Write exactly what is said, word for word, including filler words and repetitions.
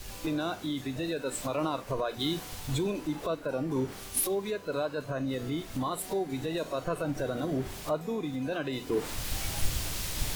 ಈ ವಿಜಯದ ಸ್ಮರಣಾರ್ಥವಾಗಿ ಜೂನ್ ಇಪ್ಪತ್ತರಂದು ಸೋವಿಯತ್ ರಾಜಧಾನಿಯಲ್ಲಿ ಮಾಸ್ಕೋ ವಿಜಯ ಪಥ ಸಂಚಲನವು ಅದ್ದೂರಿಯಿಂದ ನಡೆಯಿತು.